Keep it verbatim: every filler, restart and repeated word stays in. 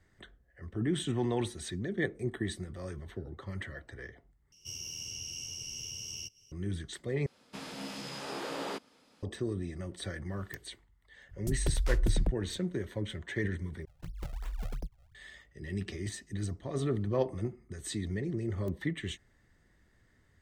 and producers will notice a significant increase in the value of a forward contract today. News explaining volatility in outside markets, and we suspect the support is simply a function of traders moving. In any case, it is a positive development that sees many lean hog futures